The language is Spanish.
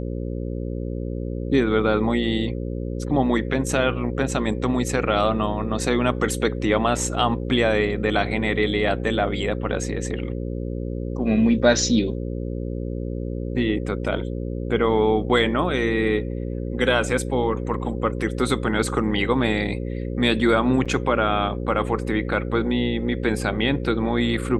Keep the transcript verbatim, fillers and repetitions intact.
Sí, es verdad, es muy, es como muy pensar, un pensamiento muy cerrado, no, no se ve una perspectiva más amplia de, de la generalidad de la vida, por así decirlo. como muy vacío. Sí, total. Pero bueno, eh, gracias por, por compartir tus opiniones conmigo. Me, me ayuda mucho para, para fortificar pues mi, mi pensamiento. Es muy